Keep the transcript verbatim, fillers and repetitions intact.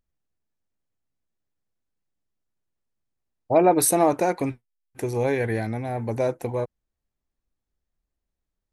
ولا بس انا وقتها كنت صغير، يعني انا بدأت بقى.